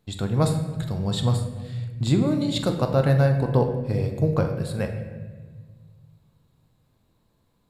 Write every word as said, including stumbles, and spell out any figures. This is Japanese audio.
しております。いくと申します。自分にしか語れないこと、えー、今回はですね、